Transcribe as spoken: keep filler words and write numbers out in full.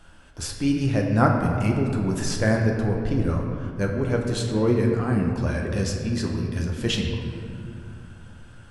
The Speedy had not been able to withstand the torpedo that would have destroyed an ironclad as easily as a fishing boat.